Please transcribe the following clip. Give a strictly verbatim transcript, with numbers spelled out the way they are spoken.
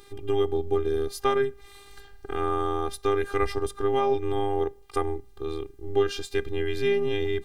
другой был более старый. Старый хорошо раскрывал, но там в большей степени везения, и